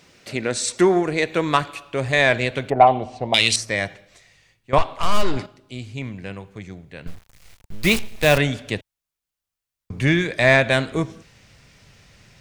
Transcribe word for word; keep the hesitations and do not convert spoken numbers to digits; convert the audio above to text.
till storhet och makt och härlighet och glans och majestät. Ja, allt i himlen och på jorden. Ditt är riket. Du är den upp